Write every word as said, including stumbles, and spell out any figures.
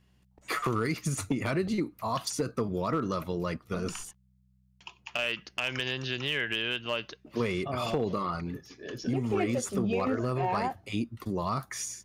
Crazy. How did you offset the water level like this? I, I'm an engineer, dude. Like, Wait, uh, hold on. It's, it's, you raised the water level that? by eight blocks?